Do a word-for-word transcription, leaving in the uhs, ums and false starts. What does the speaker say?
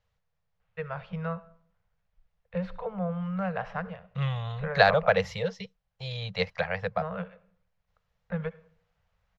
¿Te imagino? Es como una lasaña, Mm, pero de claro, papa, parecido, sí. Y es claro, es de papa. ¿no? En vez,